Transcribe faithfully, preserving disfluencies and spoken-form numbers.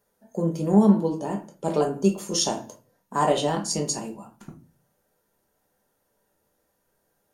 Continua envoltat per l'antic fossat, ara ja sense aigua.